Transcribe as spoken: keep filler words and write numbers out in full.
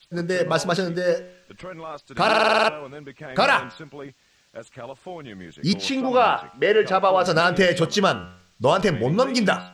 했는데 말씀하셨는데 가라 가라. 이 친구가 매를 잡아와서 나한테 줬지만 너한테 못 넘긴다.